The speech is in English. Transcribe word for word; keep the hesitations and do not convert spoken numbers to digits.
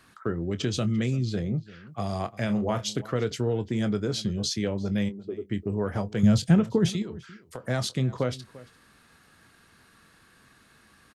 crew, which is amazing. Uh, and watch the credits roll at the end of this, and you'll see all the names of the people who are helping us. And of course, you for asking questions.